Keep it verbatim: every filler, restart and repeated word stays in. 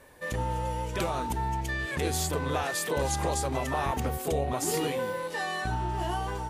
Done. It's them last thoughts crossing my mind before my sleep.